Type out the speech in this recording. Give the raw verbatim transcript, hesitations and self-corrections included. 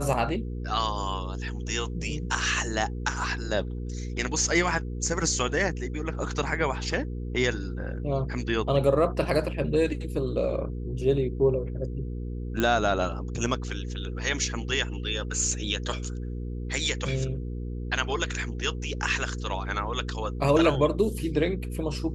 القزعه دي. اه الحمضيات دي احلى احلى. يعني بص، اي واحد سافر السعوديه هتلاقيه بيقول لك اكتر حاجه وحشاه هي اه الحمضيات انا دي. جربت الحاجات الحمضيه دي في ال- الجيلي كولا والحاجات دي. لا لا لا لا، بكلمك في ال... في ال... هي مش حمضيه حمضيه، بس هي تحفه. هي تحفه. مم. انا بقول لك الحمضيات دي احلى اختراع. انا هقول لك، هو هقول انا لك برضو في درينك، في مشروب